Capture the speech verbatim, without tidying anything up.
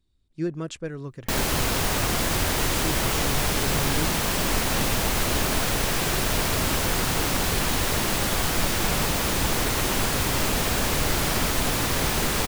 You had much better look at her.